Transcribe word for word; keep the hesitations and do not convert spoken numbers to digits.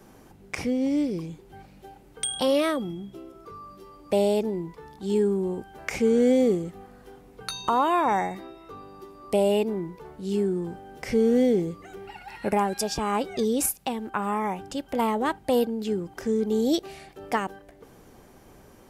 คือ am เป็นอยู่คือ are เป็นอยู่คือเราจะใช้ is am are ที่แปลว่าเป็นอยู่คือนี้กับ